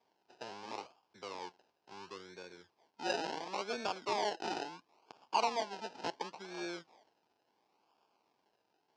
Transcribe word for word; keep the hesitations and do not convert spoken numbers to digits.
Yeah, I remember. I don't know if this happened to you.